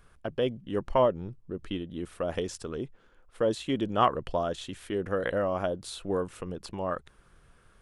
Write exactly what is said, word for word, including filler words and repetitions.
"I beg your pardon," repeated Euphra hastily, for as Hugh did not reply, she feared her arrow had swerved from its mark.